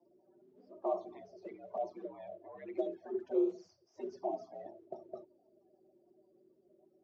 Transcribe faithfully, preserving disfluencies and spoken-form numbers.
So phosphatase is taking the phosphate away. We're going to go to fructose six phosphate.